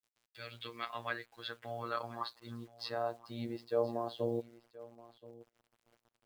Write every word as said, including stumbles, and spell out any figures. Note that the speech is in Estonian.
Pöördume avalikkuse poole omast initsiatiivist ja oma soovist.